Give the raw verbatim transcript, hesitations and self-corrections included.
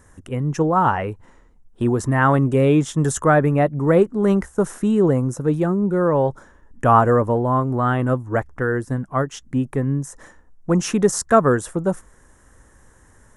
In July, he was now engaged in describing at great length the feelings of a young girl, daughter of a long line of rectors and archdeacons, when she discovers for the